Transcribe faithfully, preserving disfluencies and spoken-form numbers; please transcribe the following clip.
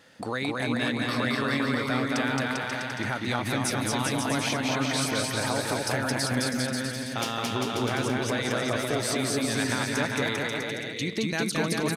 great, great and then cratering without doubt. You have the offensive line question marks, the health of Terrence Smith, uh, who, who hasn't played a full season in a half decade. Do you think that's going to